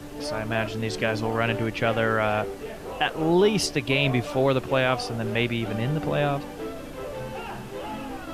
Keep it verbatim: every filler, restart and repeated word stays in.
So I imagine these guys will run into each other uh, at least a game before the playoffs and then maybe even in the playoffs.